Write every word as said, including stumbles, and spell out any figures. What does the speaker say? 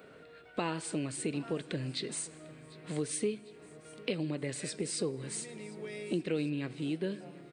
passam a ser importantes. Você é uma dessas pessoas. Entrou em minha vida